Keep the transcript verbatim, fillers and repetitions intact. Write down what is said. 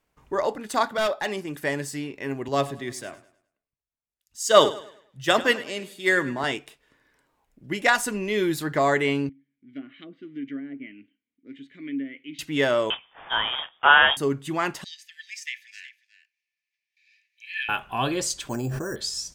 We're open to talk about anything fantasy and would love to do so. So, jumping in here, Mike, we got some news regarding the House of the Dragon, which is coming to H B O. Uh, so, do you want to tell us the release date for that? Uh, August twenty-first.